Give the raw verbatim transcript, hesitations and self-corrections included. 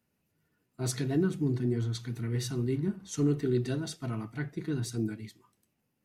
Les cadenes muntanyoses que travessen l'illa són utilitzades per a la pràctica de senderisme.